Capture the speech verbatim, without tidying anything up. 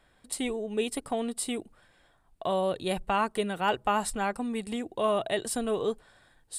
metakognitiv, og ja, bare generelt bare snakke om mit liv og alt sådan noget.